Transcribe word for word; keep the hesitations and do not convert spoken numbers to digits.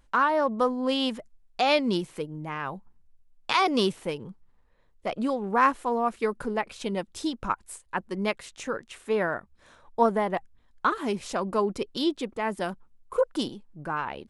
I'll believe anything now. Anything. That you'll raffle off your collection of teapots at the next church fair, or that I shall go to Egypt as a cookie guide.